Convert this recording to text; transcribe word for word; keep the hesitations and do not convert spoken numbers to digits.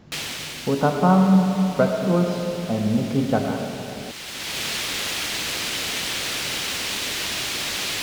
Uthapam, bratwurst, and nikujaga.